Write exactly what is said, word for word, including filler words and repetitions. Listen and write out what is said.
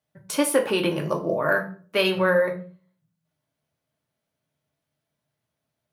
participating in the war. They were